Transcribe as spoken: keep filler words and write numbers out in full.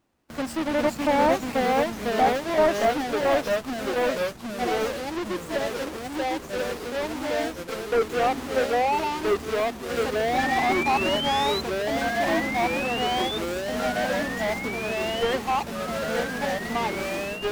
Consider the small, small, small, small, small, and at the end of the second, sex, they drop to the wall, they drop to the wall, on top of the wall, on top of the wall, and then on top of the wall, they're hot, they're hot,